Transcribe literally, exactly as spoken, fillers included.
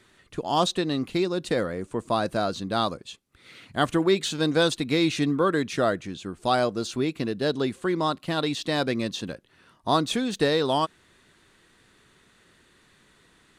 to Austin and Kayla Terry for five thousand dollars. After weeks of investigation, murder charges were filed this week in a deadly Fremont County stabbing incident. On Tuesday, law